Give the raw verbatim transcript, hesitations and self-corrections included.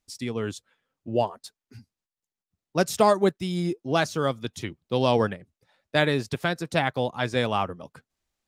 Steelers want. Let's start with the lesser of the two, the lower name. That is defensive tackle Isaiah Loudermilk.